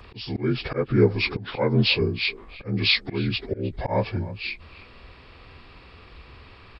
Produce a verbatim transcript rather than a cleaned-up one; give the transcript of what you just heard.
was the least happy of his contrivances, and displeased all parties.